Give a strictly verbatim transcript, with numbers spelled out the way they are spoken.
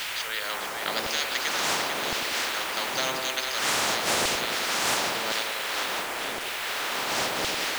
شوية أوي عملتها قبل كده لو لو تعرف تقول لي